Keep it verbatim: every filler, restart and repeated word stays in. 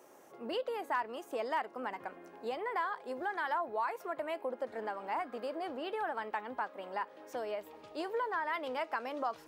B T S armies எல்லாருக்கும் வணக்கம். என்னடா இவ்வளோ நாளாக வாய்ஸ் மட்டுமே கொடுத்துட்டு இருந்தவங்க திடீர்னு வீடியோவில் வந்துட்டாங்கன்னு பார்க்குறீங்களா? ஸோ எஸ், இவ்வளோ நாளாக நீங்கள் கமெண்ட் பாக்ஸ்